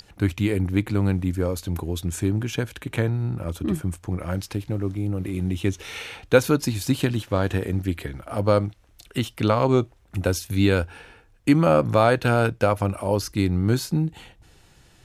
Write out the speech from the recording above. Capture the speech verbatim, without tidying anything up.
durch die Entwicklungen, die wir aus dem großen Filmgeschäft kennen, also die mhm. fünf Punkt eins Technologien und ähnliches. Das wird sich sicherlich weiterentwickeln. Aber ich glaube, dass wir immer weiter davon ausgehen müssen,